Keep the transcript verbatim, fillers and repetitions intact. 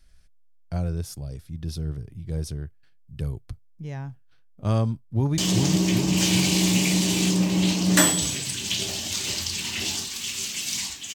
out of this life. You deserve it. You guys are dope. Yeah. Um, will we? Will we, will we